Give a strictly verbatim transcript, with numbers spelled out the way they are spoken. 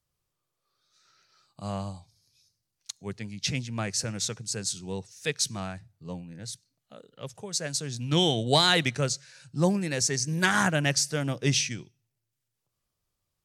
Uh, we're thinking changing my external circumstances will fix my loneliness. Uh, of course, the answer is no. Why? Because loneliness is not an external issue.